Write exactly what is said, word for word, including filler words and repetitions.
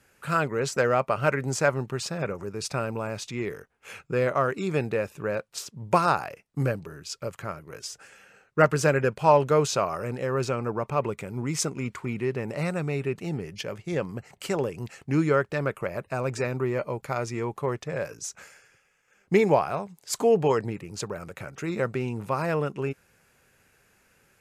Congress, they're up one hundred seven percent over this time last year. There are even death threats by members of Congress. Representative Paul Gosar, an Arizona Republican, recently tweeted an animated image of him killing New York Democrat Alexandria Ocasio-Cortez. Meanwhile, school board meetings around the country are being violently